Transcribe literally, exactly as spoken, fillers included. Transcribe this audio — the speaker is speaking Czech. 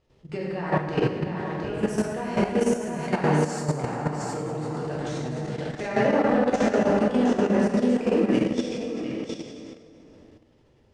Gergante, profesorka Hedvig Kalisová, která vedla laboratoř biologie na univerzitě v Cambridge.